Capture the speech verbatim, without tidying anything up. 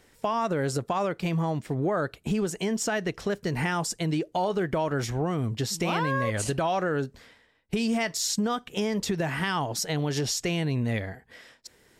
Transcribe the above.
father, as the father came home from work, he was inside the Clifton house in the other daughter's room, just standing what? there. The daughter, he had snuck into the house and was just standing there.